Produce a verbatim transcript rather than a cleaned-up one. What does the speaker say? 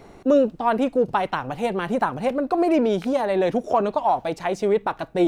มึงตอนที่กูไปต่างประเทศมาที่ต่างประเทศมันก็ไม่ได้มีเหี้ยอะไรเลยทุกคนก็ออกไปใช้ชีวิตปกติ